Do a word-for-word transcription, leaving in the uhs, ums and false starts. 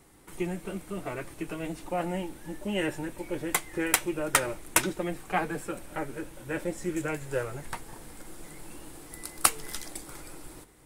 Porque nem tanto raro, é porque também a gente quase nem não conhece, né? Pouca gente quer cuidar dela. Justamente por causa dessa defensividade dela, né?